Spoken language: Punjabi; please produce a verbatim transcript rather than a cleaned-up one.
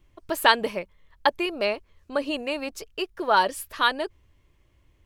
ਪਸੰਦ ਹੈ ਅਤੇ ਮੈਂ ਮਹੀਨੇ ਵਿੱਚ ਇੱਕ ਵਾਰ ਸਥਾਨਕ